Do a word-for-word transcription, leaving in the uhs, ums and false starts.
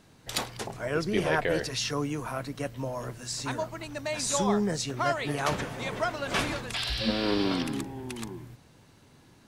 I'll be, be happy like to show you how to get more of the serum. I'm opening the main as door. Soon as you Hurry. let me out of it. The adrenaline field is...